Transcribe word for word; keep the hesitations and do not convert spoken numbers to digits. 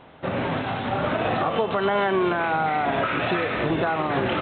Apa pandangan uh, Cik tentang